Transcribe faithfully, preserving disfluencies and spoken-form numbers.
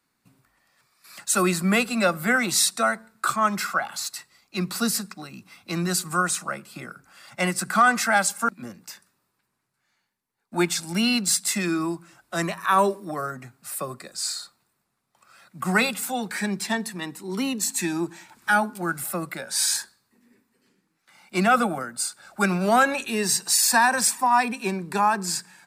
So he's making a very stark contrast implicitly in this verse right here. And it's a contrast for commitment, which leads to an outward focus. Grateful contentment leads to outward focus. In other words, when one is satisfied in God's